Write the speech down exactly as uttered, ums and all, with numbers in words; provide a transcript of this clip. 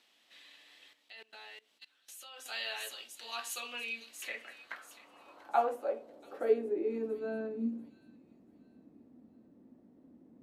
And I was so excited. I like blocked so many. I was like crazy, and then